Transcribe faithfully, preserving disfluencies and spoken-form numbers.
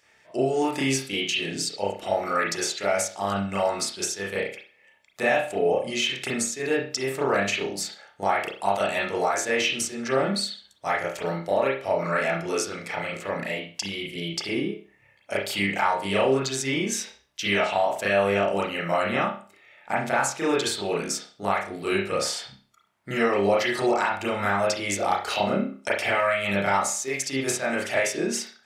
All of these features of pulmonary distress are non-specific. Therefore, you should consider differentials like other embolization syndromes, like a thrombotic pulmonary embolism coming from a D V T, acute alveolar disease due to heart failure or pneumonia, and vascular disorders like lupus. Neurological abnormalities are common, occurring in about sixty percent of cases,